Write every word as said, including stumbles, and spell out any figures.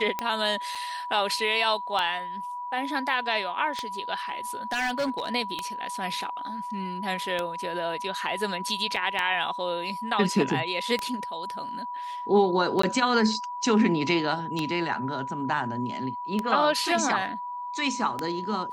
是他们老师要管班上大概有二十几个孩子，当然跟国内比起来算少了，嗯，但是我觉得就孩子们叽叽喳喳，然后闹起来也是挺头疼的。我我我教的就是你这个你这两个这么大的年龄，一个最小、哦、最小的一个